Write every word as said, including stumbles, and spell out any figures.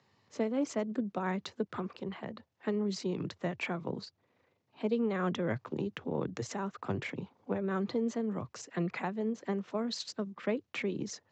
So they said goodbye to the Pumpkinhead and resumed their travels, heading now directly toward the South Country, where mountains and rocks and caverns and forests of great trees